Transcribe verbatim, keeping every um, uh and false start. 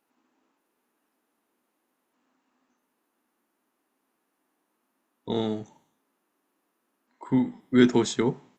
어, 그, 왜 더 쉬워?